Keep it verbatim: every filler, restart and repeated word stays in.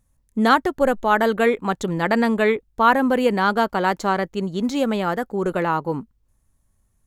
நாட்டுப்புறப் பாடல்கள் மற்றும் நடனங்கள் பாரம்பரிய நாகா கலாச்சாரத்தின் இன்றியமையாத கூறுகளாகும்.